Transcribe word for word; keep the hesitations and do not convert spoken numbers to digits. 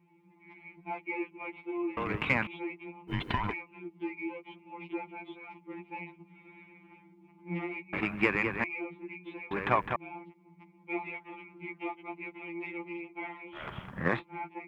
No, they can't. He can get in. We talk. Yes.